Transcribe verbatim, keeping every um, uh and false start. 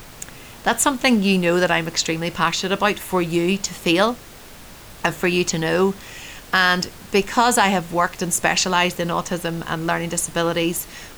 That's something you know that I'm extremely passionate about for you to feel and for you to know. And because I have worked and specialised in autism and learning disabilities